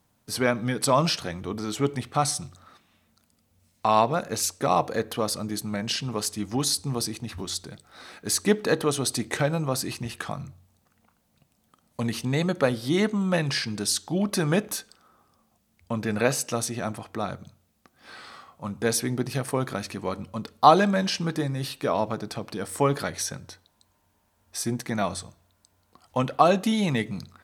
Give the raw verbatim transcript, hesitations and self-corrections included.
es wäre mir zu anstrengend oder es wird nicht passen. Aber es gab etwas an diesen Menschen, was die wussten, was ich nicht wusste. Es gibt etwas, was die können, was ich nicht kann. Und ich nehme bei jedem Menschen das Gute mit und den Rest lasse ich einfach bleiben. Und deswegen bin ich erfolgreich geworden. Und alle Menschen, mit denen ich gearbeitet habe, die erfolgreich sind, sind genauso. Und all diejenigen,